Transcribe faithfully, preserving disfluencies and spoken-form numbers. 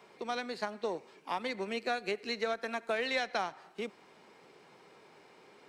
तुम्हाला मी सांगतो, आम्ही भूमिका घेतली जेव्हा त्यांना कळली आता ही